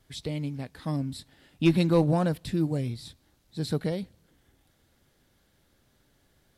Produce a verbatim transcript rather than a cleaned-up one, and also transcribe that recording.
understanding that comes, you can go one of two ways. Is this okay?